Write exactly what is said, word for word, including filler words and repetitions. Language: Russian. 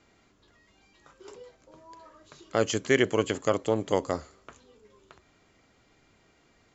а четыре против картон тока